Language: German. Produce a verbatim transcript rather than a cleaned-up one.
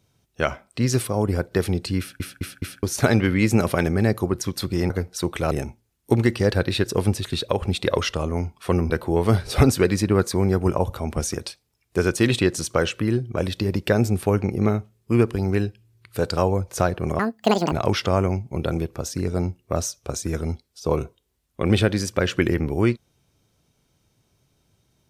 Ja, diese Frau, die hat definitiv Bewusstsein bewiesen, auf eine Männergruppe zuzugehen, so klar. Umgekehrt hatte ich jetzt offensichtlich auch nicht die Ausstrahlung von der Kurve, sonst wäre die Situation ja wohl auch kaum passiert. Das erzähle ich dir jetzt das Beispiel, weil ich dir die ganzen Folgen immer rüberbringen will. Vertraue, Zeit und Raum, eine Ausstrahlung und dann wird passieren, was passieren soll. Und mich hat dieses Beispiel eben beruhigt.